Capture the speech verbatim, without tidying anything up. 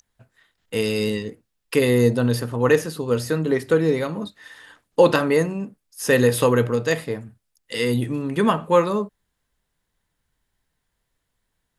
eh, que, donde se favorece su versión de la historia, digamos, o también se le sobreprotege. Eh, yo, yo me acuerdo,